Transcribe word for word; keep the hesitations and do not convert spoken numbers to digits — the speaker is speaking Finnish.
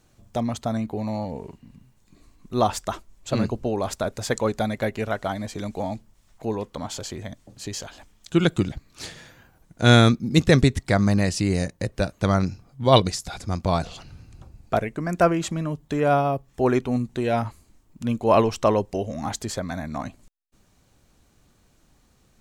tämmöistä niin kuin lasta, se on mm. niin kuin puulasta, että sekoittaa ne kaikki raaka-aine silloin, kun on kuluttamassa siihen sisälle. Kyllä, kyllä. Öö, miten pitkään menee siihen, että tämän valmistaa, tämän paellon? Parikymmentäviisi minuuttia, puoli tuntia, niin kuin alusta loppuun asti se menee noin.